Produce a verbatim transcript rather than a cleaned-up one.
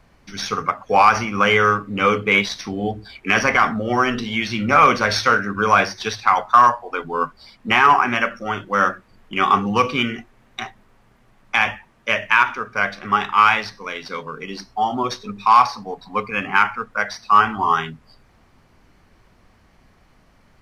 was sort of a quasi-layer node-based tool. And as I got more into using nodes, I started to realize just how powerful they were. Now I'm at a point where, you know, I'm looking at, at, at After Effects and my eyes glaze over. It is almost impossible to look at an After Effects timeline